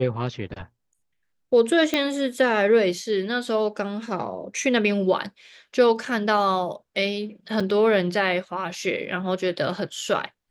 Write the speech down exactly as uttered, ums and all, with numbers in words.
可以滑雪的？我最先是在瑞士，那时候刚好去那边玩，就看到诶很多人在滑雪，然后觉得很帅。